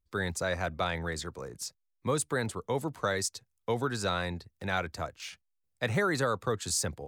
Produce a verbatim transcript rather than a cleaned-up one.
experience I had buying razor blades. Most brands were overpriced, overdesigned, and out of touch. At Harry's, our approach is simple.